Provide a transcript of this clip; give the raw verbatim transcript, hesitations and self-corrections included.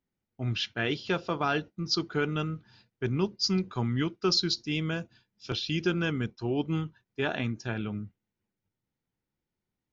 Um Speicher verwalten zu können, benutzen Computersysteme verschiedene Methoden der Einteilung.